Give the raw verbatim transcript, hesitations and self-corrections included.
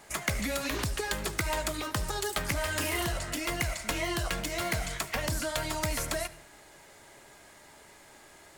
Girl, you got the vibe, I'm up for the climb. Get up, get up, get up, get up. Hands on your waist, baby.